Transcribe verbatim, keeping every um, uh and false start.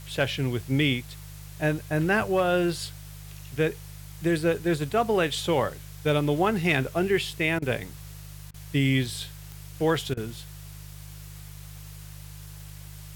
session with meat, and and that was that there's a there's a double-edged sword. That on the one hand, understanding these forces